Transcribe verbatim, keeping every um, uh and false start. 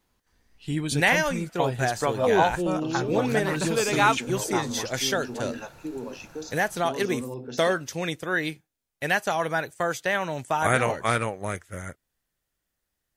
He was now you throw a pass to a guy. One minute you'll see, you'll see a, a shirt tuck, and that's an it'll be third and twenty-three, and that's an automatic first down on five I yards. Don't, I don't like that.